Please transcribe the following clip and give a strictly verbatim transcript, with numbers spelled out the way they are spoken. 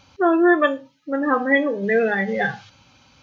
ใช่มันมันทำให้หนูเหนื่อยอ่ะ